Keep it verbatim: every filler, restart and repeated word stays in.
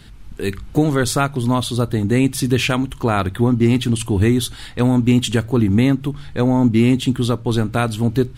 é, conversar com os nossos atendentes e deixar muito claro que o ambiente nos Correios é um ambiente de acolhimento, é um ambiente em que os aposentados vão ter